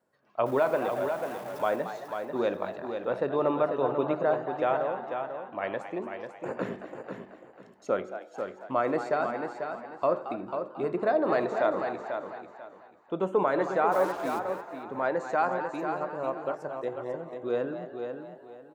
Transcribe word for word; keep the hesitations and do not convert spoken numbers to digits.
अब गुणा करने पर माइनस ट्वेल्व आ जाए। तो ऐसे दो नंबर तो हमको दिख रहा है चार और माइनस तीन सॉरी सॉरी माइनस चार माइनस चार और तीन, ये दिख रहा है ना माइनस चार माइनस चार और तीन। तो दोस्तों माइनस चार और तीन, तो माइनस चार और तीन यहाँ पे हम कर सकते हैं ट्वेल्व ट्वेल्व